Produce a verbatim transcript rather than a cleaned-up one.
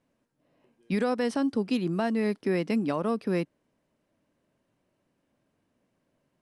유럽에선 독일 임마누엘 교회 등 여러 교회